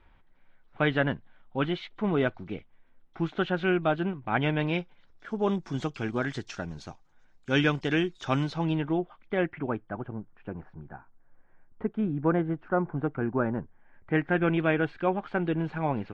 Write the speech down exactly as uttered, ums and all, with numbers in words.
화이자는 어제 식품의약국에 부스터샷을 맞은 만여 명의 표본 분석 결과를 제출하면서 연령대를 전 성인으로 확대할 필요가 있다고 정, 주장했습니다. 특히 이번에 제출한 분석 결과에는 델타 변이 바이러스가 확산되는 상황에서